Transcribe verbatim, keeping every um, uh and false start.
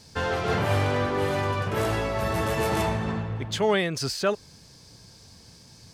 Victorians are celebrating.